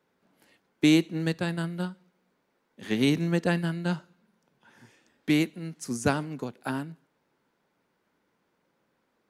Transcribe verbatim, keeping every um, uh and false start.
Beten miteinander, reden miteinander, beten zusammen Gott an.